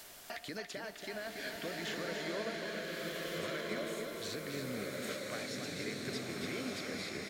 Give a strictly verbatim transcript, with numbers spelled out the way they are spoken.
Кинотяткина, то бишь Воробьева. Воробьев заглянул в пасть директорской двери и спросил: